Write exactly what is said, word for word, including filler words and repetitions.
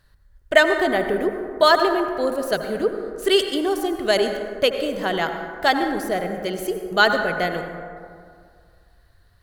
ప్రముఖ నటుడు, పార్లమెంట్ పూర్వ సభ్యుడు శ్రీ ఇనోసెంట్ వరీద్ టెక్కెథాలా కన్నుమూశారని తెలిసి బాధపడ్డాను.